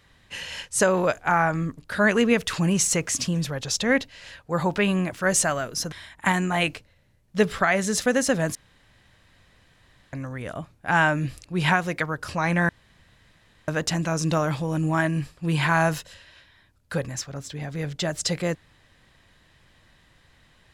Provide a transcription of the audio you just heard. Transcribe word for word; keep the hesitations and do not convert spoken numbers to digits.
So um, currently we have twenty-six teams registered. We're hoping for a sellout. So, and like the prizes for this event, unreal. Um, we have like a recliner of a ten thousand dollars hole-in-one. We have, goodness, what else do we have? We have Jets tickets.